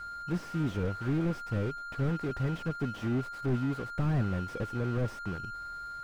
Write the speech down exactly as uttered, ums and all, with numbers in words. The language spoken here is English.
This seizure of real estate turned the attention of the Jews to the use of diamonds as an investment.